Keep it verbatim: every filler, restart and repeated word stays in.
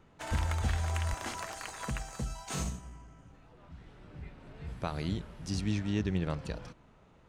Paris, dix-huit juillet deux mille vingt-quatre.